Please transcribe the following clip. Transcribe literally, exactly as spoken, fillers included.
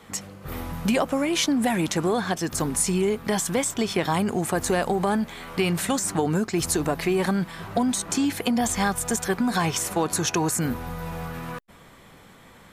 Die Operation Veritable hatte zum Ziel, das westliche Rheinufer zu erobern, den Fluss womöglich zu überqueren und tief in das Herz des Dritten Reichs vorzustoßen.